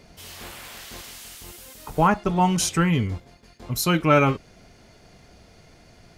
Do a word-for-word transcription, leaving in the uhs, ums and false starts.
Quite the long stream. I'm so glad I've...